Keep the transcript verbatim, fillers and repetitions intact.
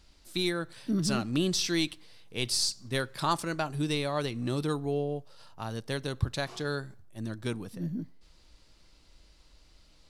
fear. Mm-hmm. It's not a mean streak. It's they're confident about who they are. They know their role, uh, that they're the protector, and they're good with it. Mm-hmm.